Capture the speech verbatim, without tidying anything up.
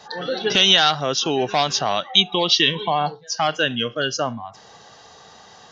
天涯何处无芳草，一朵鲜花插在牛粪上码头。